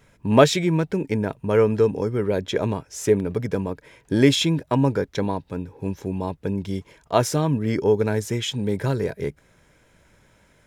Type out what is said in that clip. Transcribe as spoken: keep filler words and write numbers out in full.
ꯃꯁꯤꯒꯤ ꯃꯇꯨꯡ ꯏꯟꯅ ꯃꯔꯣꯝꯗꯣꯝ ꯑꯣꯏꯕ ꯔꯥꯖ꯭ꯌ ꯑꯃ ꯁꯦꯝꯅꯕꯒꯤꯗꯃꯛ ꯂꯤꯁꯤꯡ ꯑꯃꯒ ꯆꯃꯥꯄꯟ ꯍꯨꯝꯐꯨ ꯃꯥꯄꯟꯒꯤ ꯑꯁꯥꯝ ꯔꯤꯑꯣꯔꯒꯅꯥꯏꯖꯦꯁꯟ ꯃꯦꯘꯥꯂꯌꯥ ꯑꯦꯛ